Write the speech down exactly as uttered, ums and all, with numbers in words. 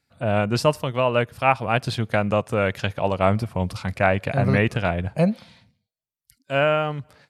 Uh, dus dat vond ik wel een leuke vraag om uit te zoeken. En dat uh, kreeg ik alle ruimte voor om te gaan kijken en, en mee te rijden. En? Um,